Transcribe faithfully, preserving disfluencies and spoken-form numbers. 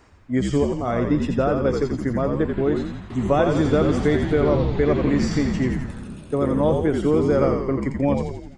Isso a identidade vai ser confirmada depois de vários exames feitos pela, pela polícia científica. Então eram nove pessoas, era, pelo que consta,